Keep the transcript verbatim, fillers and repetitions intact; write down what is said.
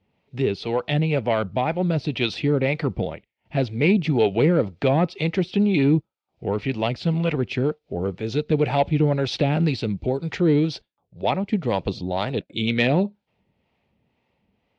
This or any of our Bible messages here at Anchor Point has made you aware of God's interest in you, or if you'd like some literature or a visit that would help you to understand these important truths, why don't you drop us a line at email